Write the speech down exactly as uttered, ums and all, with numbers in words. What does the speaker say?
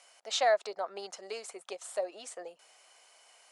The sheriff did not mean to lose his gifts so easily.